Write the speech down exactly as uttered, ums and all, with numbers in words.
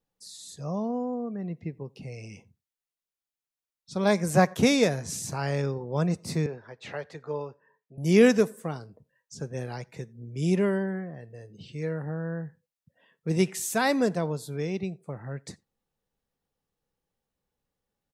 So many people came. So like Zacchaeus, I wanted to, I tried to go near the front so that I could meet her and then hear her. With excitement, I was waiting for her to